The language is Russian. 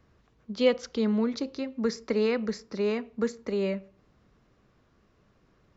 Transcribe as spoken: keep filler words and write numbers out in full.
детские мультики быстрее быстрее быстрее